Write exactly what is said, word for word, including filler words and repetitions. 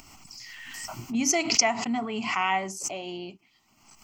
Music definitely has a